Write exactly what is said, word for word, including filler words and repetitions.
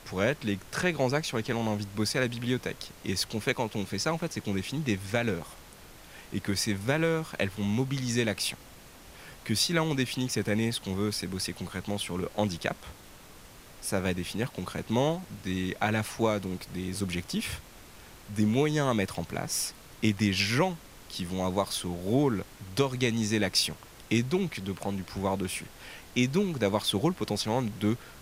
pourraient être les très grands axes sur lesquels on a envie de bosser à la bibliothèque. Et ce qu'on fait quand on fait ça, en fait, c'est qu'on définit des valeurs. Et que ces valeurs, elles vont mobiliser l'action. Que si là, on définit que cette année, ce qu'on veut, c'est bosser concrètement sur le handicap, ça va définir concrètement des, à la fois donc, des objectifs, des moyens à mettre en place et des gens qui vont avoir ce rôle d'organiser l'action et donc de prendre du pouvoir dessus. Et donc d'avoir ce rôle potentiellement de